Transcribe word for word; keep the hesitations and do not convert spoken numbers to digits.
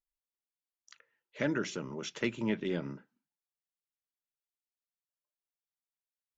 Henderson was taking it in.